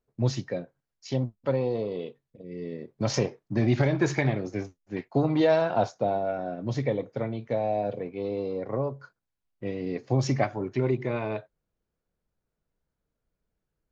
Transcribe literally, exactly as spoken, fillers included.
música. Siempre, eh, no sé, de diferentes géneros, desde cumbia hasta música electrónica, reggae, rock, eh, música folclórica.